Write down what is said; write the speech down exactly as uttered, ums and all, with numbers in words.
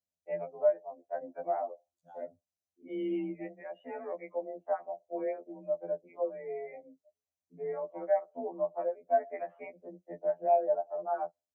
en los lugares donde están internados. Claro. Y desde ayer lo que comenzamos fue un operativo de, de otorgar turnos para evitar que la gente se traslade a las farmacias